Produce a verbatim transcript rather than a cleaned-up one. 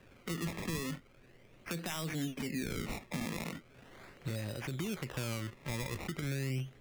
it was true for thousands of years. Yeah, it's a beautiful poem about the Super Moon